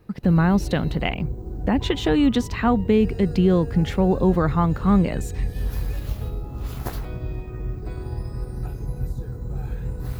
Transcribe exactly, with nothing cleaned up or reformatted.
Mark the milestone today. That should show you just how big a deal control over Hong Kong is.